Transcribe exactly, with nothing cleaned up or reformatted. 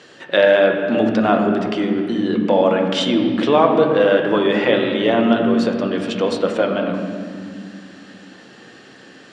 Eh, mot den här H B T Q I-baren Q-Club. Eh, det var ju helgen, då har vi sett om det förstås, där fem människor